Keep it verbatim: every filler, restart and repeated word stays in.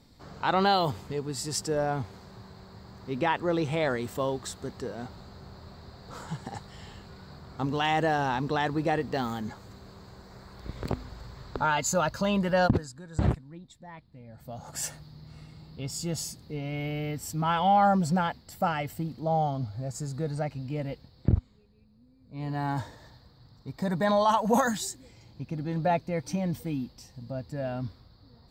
I don't know. It was just, uh, it got really hairy, folks, but, uh, I'm glad, uh, I'm glad we got it done. Alright, so I cleaned it up as good as I could reach back there, folks. It's just, it's, my arm's not five feet long. That's as good as I could get it. And, uh, it could have been a lot worse. It could have been back there ten feet, but, um,